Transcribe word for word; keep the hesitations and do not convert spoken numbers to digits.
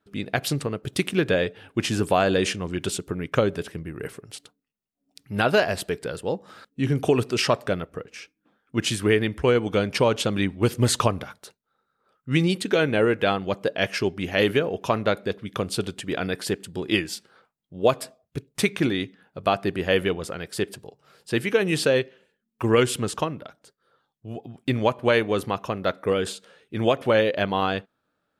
being absent on a particular day, which is a violation of your disciplinary code that can be referenced. Another aspect as well, you can call it the shotgun approach, which is where an employer will go and charge somebody with misconduct. We need to go and narrow down what the actual behavior or conduct that we consider to be unacceptable is. What particularly about their behavior was unacceptable. So if you go and you say, gross misconduct, in what way was my conduct gross? In what way am I